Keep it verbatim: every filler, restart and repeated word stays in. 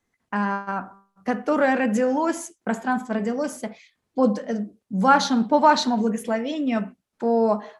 которое родилось, пространство родилось под вашим, по вашему благословению, по